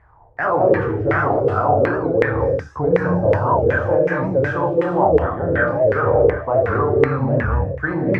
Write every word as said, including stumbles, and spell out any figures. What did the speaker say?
Premium